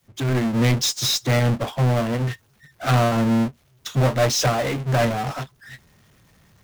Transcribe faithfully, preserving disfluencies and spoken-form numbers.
do needs to stand behind um, what they say they are.